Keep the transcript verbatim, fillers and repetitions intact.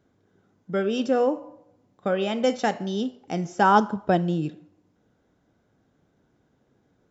Burrito, Coriander Chutney and Saag Paneer.